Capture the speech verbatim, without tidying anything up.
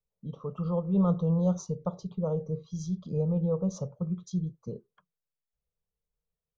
Il faut aujourd'hui maintenir ses particularités physiques et améliorer sa productivité.